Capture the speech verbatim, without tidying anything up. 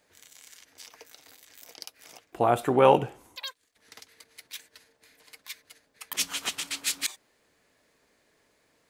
Plaster weld.